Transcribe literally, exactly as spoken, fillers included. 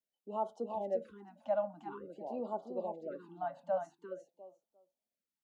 You have to, you kind, have of to kind of get on with get life. On with you do have to get on with life. Life does, does, does